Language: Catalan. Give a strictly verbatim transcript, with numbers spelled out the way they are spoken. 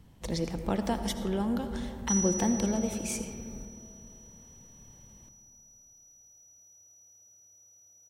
I la porta es prolonga envoltant tot l'edifici.